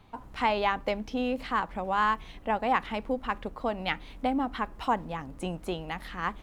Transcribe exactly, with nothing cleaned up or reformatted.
พยายามเต็มที่ค่ะเพราะว่าเราก็อยากให้ผู้พักทุกคนเนี่ยได้มาพักผ่อนอย่างจริงๆนะคะ